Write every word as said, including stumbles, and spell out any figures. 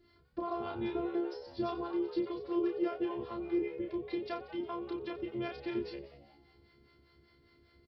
Netherlands, Germany, Czechoslovakia এবং হাঙ্গেরির বিপক্ষে চারটি আন্তর্জাতিক ম্যাচ খেলেছেন।